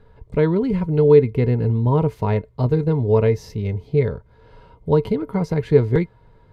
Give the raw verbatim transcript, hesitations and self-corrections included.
but I really have no way to get in and modify it other than what I see in here. Well, I came across actually a very